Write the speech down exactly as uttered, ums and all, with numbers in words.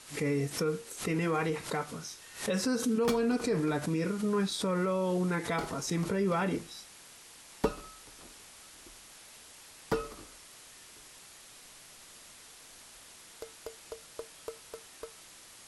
Que esto tiene varias capas. Eso es lo bueno, que Black Mirror no es solo una capa, siempre hay varias.